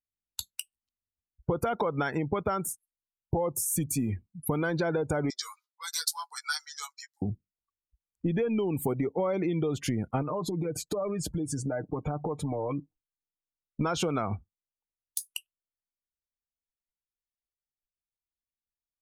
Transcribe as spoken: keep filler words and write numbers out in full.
Port Harcourt na important port city for Niger Delta region wey get one point nine million people. E dey known for the oil industry and also get tourist places like Port Harcourt Mall, National,